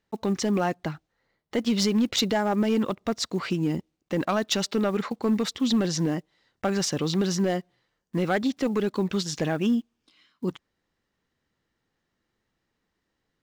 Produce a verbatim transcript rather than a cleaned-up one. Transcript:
koncem léta. Teď v zimě přidáváme jen odpad z kuchyně, ten ale často na vrchu kompostu zmrzne, pak zase rozmrzne. Nevadí to, bude kompost zdravý?